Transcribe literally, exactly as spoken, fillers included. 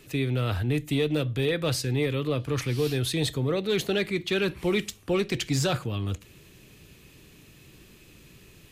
aktivna, niti jedna beba se nije rodila prošle godine u Sinjskom rodilištu, neki će reći politički zahvalna.